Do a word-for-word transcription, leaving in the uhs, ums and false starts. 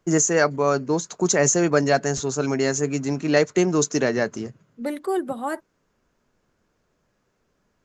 जैसे अब दोस्त कुछ ऐसे भी बन जाते हैं सोशल मीडिया से कि जिनकी लाइफ टाइम दोस्ती रह जाती है। बिल्कुल बहुत